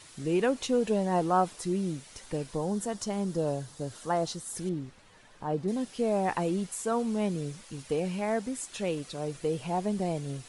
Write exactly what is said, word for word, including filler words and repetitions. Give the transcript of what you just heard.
Little children I love to eat, their bones are tender, their flesh is sweet. I do not care I eat so many, if their hair be straight or if they haven't any.